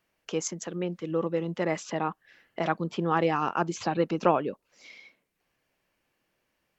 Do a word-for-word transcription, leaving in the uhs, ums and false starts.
che essenzialmente il loro vero interesse era era continuare a ad estrarre petrolio.